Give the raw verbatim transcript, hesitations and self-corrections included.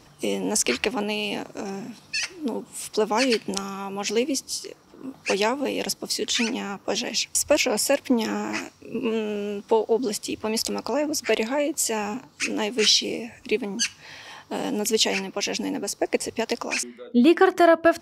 І наскільки вони ну, впливають на можливість появи і розповсюдження пожеж. З першого серпня по області і по місту Миколаєву зберігається найвищий рівень надзвичайної пожежної небезпеки – це п'ятий клас. Лікар-терапевт